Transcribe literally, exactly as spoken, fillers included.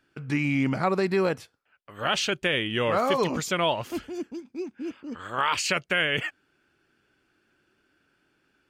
Redeem. How do they do it? Rashate, you're oh. fifty percent off. Rashate.